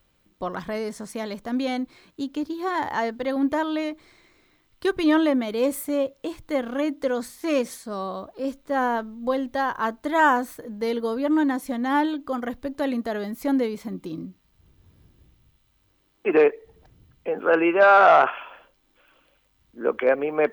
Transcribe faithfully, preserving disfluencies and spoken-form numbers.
por las redes sociales también, y quería preguntarle qué opinión le merece este retroceso, esta vuelta atrás del gobierno nacional con respecto a la intervención de Vicentín. Mire, en realidad lo que a mí me